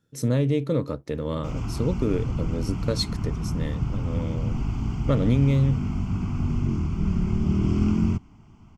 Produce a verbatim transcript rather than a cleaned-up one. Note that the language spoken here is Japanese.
繋いでいくのかっていうのは、すごくやっぱ難しくてですね、あの、ま、あの、人間